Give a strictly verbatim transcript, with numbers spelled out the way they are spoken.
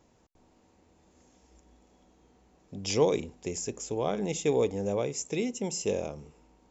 джой ты сексуальный сегодня давай встретимся